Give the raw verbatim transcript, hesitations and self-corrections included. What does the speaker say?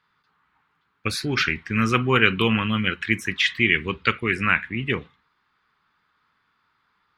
Послушай, ты на заборе дома номер тридцать четыре вот такой знак видел?